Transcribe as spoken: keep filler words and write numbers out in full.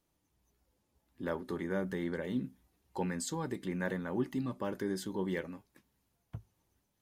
La autoridad de Ibrahim comenzó a declinar en la última parte de su gobierno.